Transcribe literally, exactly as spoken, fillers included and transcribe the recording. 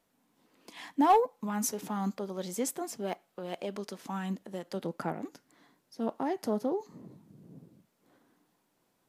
Now, once we found total resistance, we were able to find the total current. So I total